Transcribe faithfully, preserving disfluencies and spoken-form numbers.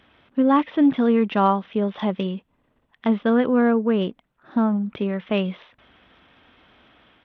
Relax until your jaw feels heavy, as though it were a weight hung to your face.